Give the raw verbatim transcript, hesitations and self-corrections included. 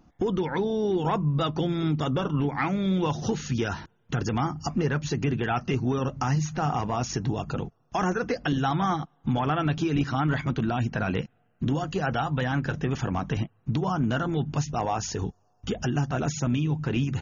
उदऊ रब्बकुम तदर्रुअन व खुफिया। तर्जमा, अपने रब से गिड़गिड़ाते हुए और आहिस्ता आवाज से दुआ करो। और हजरत अल्लामा मौलाना नकी अली खान रहमतुल्लाहि तआला अलैह दुआ के आदाब बयान करते हुए फरमाते हैं, दुआ नरम और पस्त आवाज से हो कि अल्लाह ताला समी और करीब है,